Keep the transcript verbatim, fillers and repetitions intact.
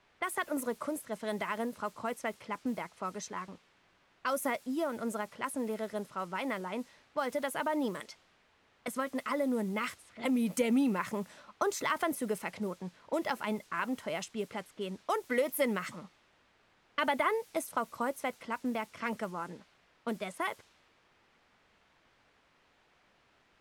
Das hat unsere Kunstreferendarin Frau Kreuzwald-Klappenberg vorgeschlagen. Außer ihr und unserer Klassenlehrerin Frau Weinerlein wollte das aber niemand. Es wollten alle nur nachts Remi-Demi machen und Schlafanzüge verknoten und auf einen Abenteuerspielplatz gehen und Blödsinn machen. Aber dann ist Frau Kreuzwald-Klappenberg krank geworden. Und deshalb